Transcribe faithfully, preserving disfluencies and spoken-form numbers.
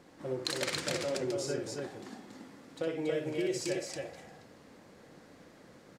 And we'll take over in a second. Taking out the gear stack.